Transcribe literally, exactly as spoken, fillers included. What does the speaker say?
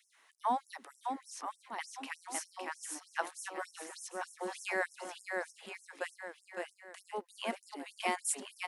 all my brooms, all my cats, cats of summer, the year, the year, the year, but but will be empty against against